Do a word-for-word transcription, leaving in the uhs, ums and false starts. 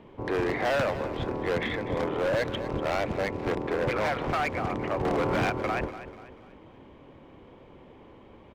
The heroin suggestion was excellent. I think that uh, I don't have Saigon trouble with that, but I.